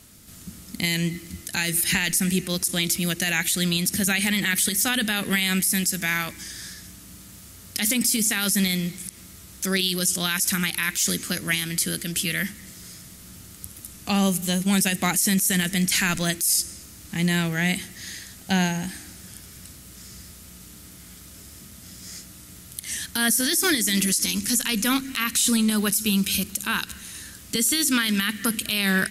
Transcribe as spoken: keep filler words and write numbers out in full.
And I've had some people explain to me what that actually means, because I hadn't actually thought about RAM since about, I think two thousand three was the last time I actually put RAM into a computer. All of the ones I've bought since then have been tablets. I know, right? Uh, uh, so this one is interesting, because I don't actually know what's being picked up. This is my MacBook Air